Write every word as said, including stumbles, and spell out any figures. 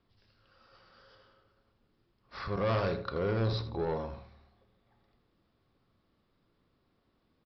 фрай кс го